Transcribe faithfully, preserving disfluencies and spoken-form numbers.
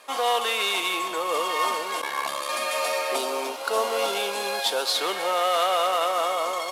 Mandolino incomincia a suonare.